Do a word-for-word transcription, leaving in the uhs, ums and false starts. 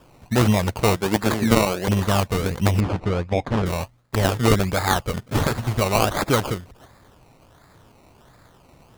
wasn't on the court, but we just know when he's out there and he's at the volcano, yeah, it's waiting to happen. So a lot of skills of